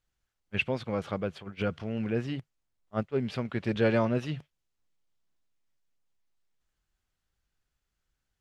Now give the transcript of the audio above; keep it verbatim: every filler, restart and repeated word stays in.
Mais je pense qu'on va se rabattre sur le Japon ou l'Asie. Hein, toi, il me semble que tu es déjà allé en Asie.